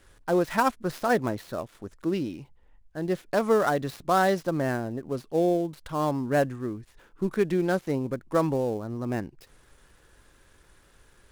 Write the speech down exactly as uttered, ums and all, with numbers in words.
I was half beside myself with glee, and if ever I despised a man, it was old Tom Redruth, who could do nothing but grumble and lament.